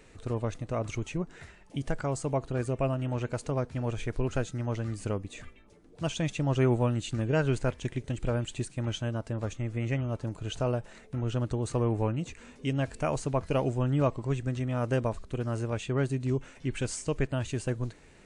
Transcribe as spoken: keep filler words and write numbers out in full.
którą właśnie to odrzucił i taka osoba, która jest złapana, nie może kastować, nie może się poruszać, nie może nic zrobić. Na szczęście może je uwolnić inny gracz, wystarczy kliknąć prawym przyciskiem myszy na tym właśnie więzieniu, na tym krysztale i możemy tą osobę uwolnić. Jednak ta osoba, która uwolniła kogoś, będzie miała debuff, który nazywa się Residue i przez sto piętnaście sekund